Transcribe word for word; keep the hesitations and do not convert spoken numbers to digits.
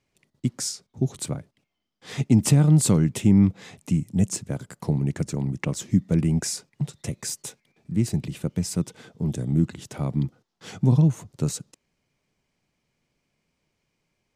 x hoch zwei. In CERN soll Tim die Netzwerkkommunikation mittels Hyperlinks und Text wesentlich verbessert und ermöglicht haben, worauf das